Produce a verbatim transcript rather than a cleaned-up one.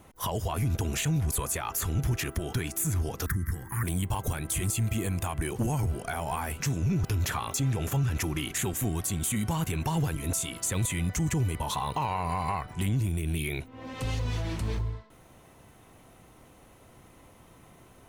豪华运动生物座驾从不止步对自我的突破。二零一八款全新 B M W 五二五 L I 瞩目登场，金融方案助力，首付仅需八点八万元起。详询株洲美宝行二二二二零零零零。